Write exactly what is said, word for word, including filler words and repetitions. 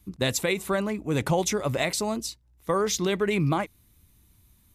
that's faith-friendly with a culture of excellence, First Liberty might